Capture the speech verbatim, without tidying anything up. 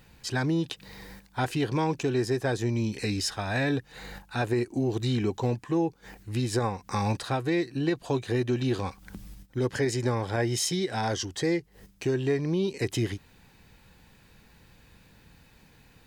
islamique, affirmant que les États-Unis et Israël avaient ourdi le complot visant à entraver les progrès de l'Iran. Le président Raïssi a ajouté que l'ennemi est irrité.